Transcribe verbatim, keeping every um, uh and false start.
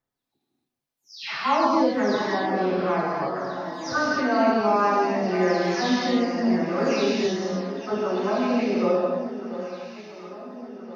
How do friendships really drive forward? Personality-wise, your intentions and your motivations for the one thing you both